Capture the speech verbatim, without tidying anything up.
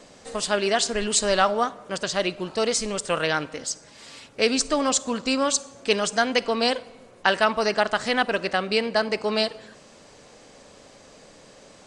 responsabilidad sobre el uso del agua, nuestros agricultores y nuestros regantes. He visto unos cultivos que nos dan de comer al campo de Cartagena, pero que también dan de comer